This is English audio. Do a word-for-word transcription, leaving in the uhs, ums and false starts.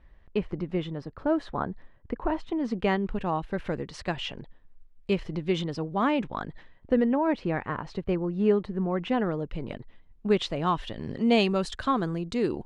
If the division is a close one, the question is again put off for further discussion. If the division is a wide one, the minority are asked if they will yield to the more general opinion, which they often, nay, most commonly do.